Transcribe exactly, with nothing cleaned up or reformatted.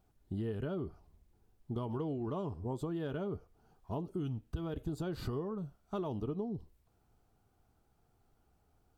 Gjerhaug. Gamle Ola var så Gjerhaug. Han unte hverken seg sjøl eller andre noe.